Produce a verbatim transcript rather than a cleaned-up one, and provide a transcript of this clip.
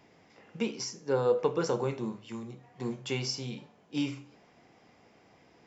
beats the purpose of going to uni to J C if